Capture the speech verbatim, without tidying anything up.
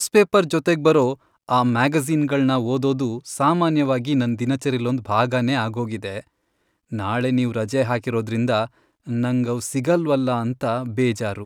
News paper ಜೊತೆಗ್ಬರೋ ಆ ಮ್ಯಾಗಜೀ಼ನ್ಗಳ್ನ ಓದೋದು ಸಾಮಾನ್ಯವಾಗಿ ನನ್ ದಿನಚರಿಲೊಂದ್ ಭಾಗನೇ ಆಗೋಗಿದೆ. ನಾಳೆ ನೀವ್ ರಜೆ ಹಾಕಿರೋದ್ರಿಂದ ನಂಗವ್ ಸಿಗಲ್ವಲ ಅಂತ ಬೇಜಾರು.